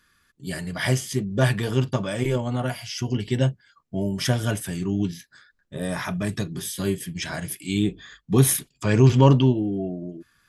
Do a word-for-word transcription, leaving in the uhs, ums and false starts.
يعني بحس ببهجة غير طبيعية وانا رايح الشغل كده ومشغل فيروز. آه، حبيتك بالصيف مش عارف ايه. بص، فيروز برضو